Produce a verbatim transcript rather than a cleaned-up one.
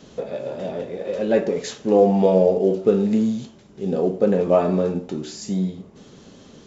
uh, I, I like to explore more openly in the open environment to see